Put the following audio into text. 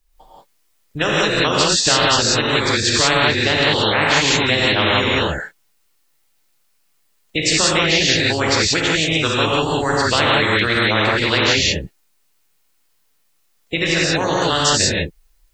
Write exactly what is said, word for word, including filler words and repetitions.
Note that most stops and liquids described as dental are actually dentalveolar. Its phonation is voiced, which means the vocal cords vibrate during the articulation. It is an oral consonant.